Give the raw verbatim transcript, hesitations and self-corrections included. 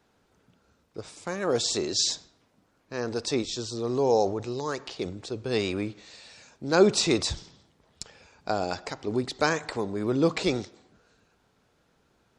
the Pharisees and the teachers of the law would like him to be. We noted uh, a couple of weeks back when we were looking